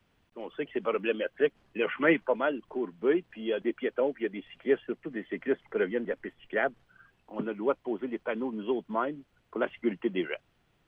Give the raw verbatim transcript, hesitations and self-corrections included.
On sait que c'est problématique. Le chemin est pas mal courbé, puis il y a des piétons, puis il y a des cyclistes, surtout des cyclistes qui proviennent de la piste cyclable. On a le droit de poser les panneaux nous autres mêmes pour la sécurité des gens.